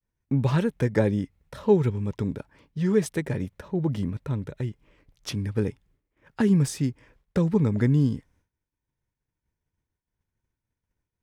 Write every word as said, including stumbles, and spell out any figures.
ꯚꯥꯔꯠꯇ ꯒꯥꯔꯤ ꯊꯧꯔꯕ ꯃꯇꯨꯡꯗ ꯌꯨ ꯑꯦꯁ ꯇ ꯒꯥꯔꯤ ꯊꯧꯕꯒꯤ ꯃꯇꯥꯡꯗ ꯑꯩ ꯆꯤꯡꯅꯕ ꯂꯩ꯫ ꯑꯩ ꯃꯁꯤ ꯇꯧꯕ ꯉꯝꯒꯅꯤ?